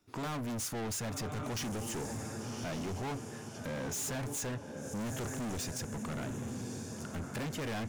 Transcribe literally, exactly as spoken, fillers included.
Клав він свого серця також і до цього, а його е, серце не торкнулося це покарання. А третя реакція